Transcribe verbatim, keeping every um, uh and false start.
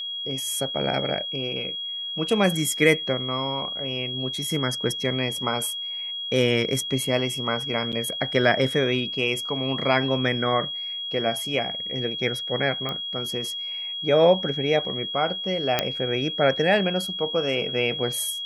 esa palabra, eh, mucho más discreto, ¿no? En muchísimas cuestiones más, eh, especiales y más grandes, a que la F B I, que es como un rango menor que la C I A, es lo que quiero suponer, ¿no? Entonces, yo prefería por mi parte la F B I para tener al menos un poco de de, pues